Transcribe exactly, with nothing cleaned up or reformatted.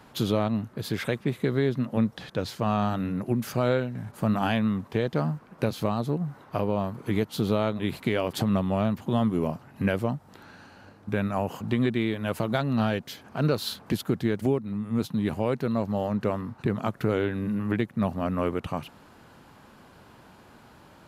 zu sagen, es ist schrecklich gewesen und das war ein Unfall von einem Täter. Das war so. Aber jetzt zu sagen, ich gehe auch zum normalen Programm über, never. Denn auch Dinge, die in der Vergangenheit anders diskutiert wurden, müssen die heute noch mal unter dem aktuellen Blick noch mal neu betrachten.